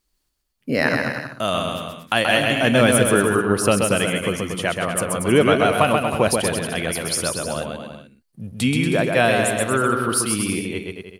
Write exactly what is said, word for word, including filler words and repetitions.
Yeah. Um, I, I, I know I said we're, we're sunsetting and closing the chapter on step one, but we have a, a final question, I guess, for step one. Do you guys ever foresee